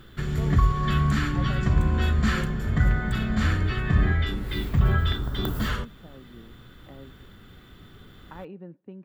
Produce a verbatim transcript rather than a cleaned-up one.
I even think